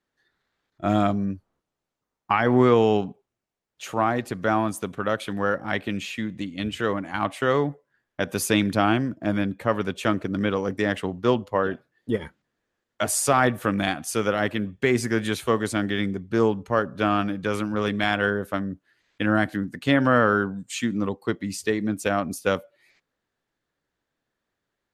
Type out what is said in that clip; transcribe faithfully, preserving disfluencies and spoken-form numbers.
Um, I will try to balance the production where I can shoot the intro and outro at the same time and then cover the chunk in the middle, like the actual build part. Yeah. Aside from that, so that I can basically just focus on getting the build part done. It doesn't really matter if I'm interacting with the camera or shooting little quippy statements out and stuff.